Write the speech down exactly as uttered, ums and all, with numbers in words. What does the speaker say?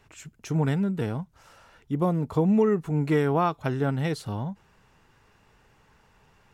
주, 주문했는데요. 이번 건물 붕괴와 관련해서